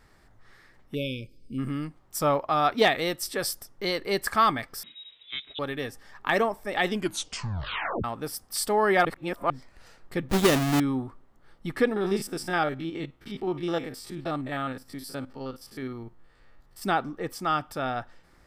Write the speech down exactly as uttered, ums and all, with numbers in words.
Yeah. Mm-hmm. So, uh, yeah, it's just it. It's comics. What it is. I don't think. I think it's true. Now, this story out of could be a new. You couldn't release this now. It'd be it, people would be like, it's too dumbed down. It's too simple. It's too. It's not. It's not. Uh,